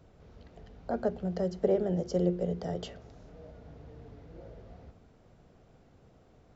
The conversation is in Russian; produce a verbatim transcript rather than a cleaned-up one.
как отмотать время на телепередаче